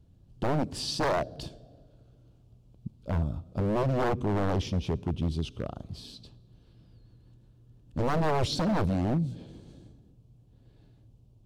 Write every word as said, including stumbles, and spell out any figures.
Don't accept uh, a mediocre relationship with Jesus Christ. And I know there are some of you